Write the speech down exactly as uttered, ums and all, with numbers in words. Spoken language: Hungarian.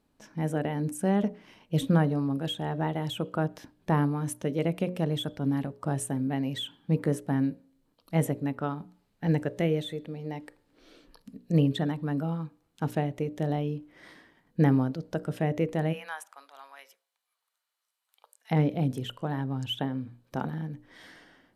ez a rendszer, és nagyon magas elvárásokat támaszt a gyerekekkel és a tanárokkal szemben is, miközben ezeknek a, ennek a teljesítménynek nincsenek meg a, a feltételei, nem adottak a feltételei. Én azt gondolom, hogy egy, egy iskolában sem talán.